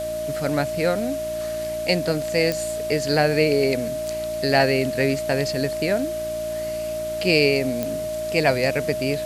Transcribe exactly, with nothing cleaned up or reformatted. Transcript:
información, entonces es la de la de entrevista de selección, que, que la voy a repetir.